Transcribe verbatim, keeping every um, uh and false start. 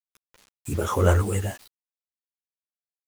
y bajó la rueda.